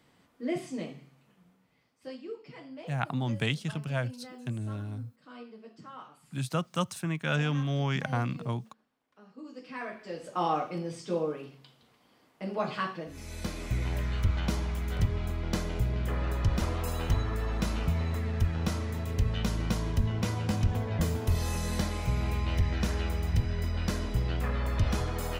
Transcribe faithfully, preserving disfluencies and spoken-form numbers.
ja, allemaal een beetje gebruikt. En, uh, dus dat, dat vind ik wel heel mooi aan ook. Who the characters are in the story and what happened.